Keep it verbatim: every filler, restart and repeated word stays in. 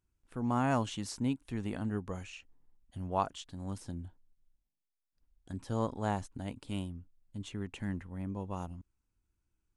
For miles she sneaked through the underbrush and watched and listened, until at last night came and she returned to Rainbow Bottom.